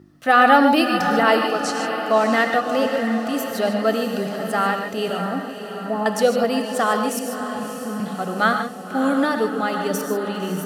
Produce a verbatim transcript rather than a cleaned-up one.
प्रारम्भिक ढिलाइपछि, कर्नाटकले उन्तिस जनवरी दुई हजार तेह्रमा राज्यभरि चालिस स्क्रिनहरूमा पूर्ण रूपमा यसको रिलिज